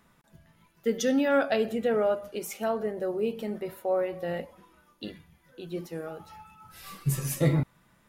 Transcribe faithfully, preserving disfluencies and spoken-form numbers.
The Junior Iditarod is held in the weekend before the Iditarod.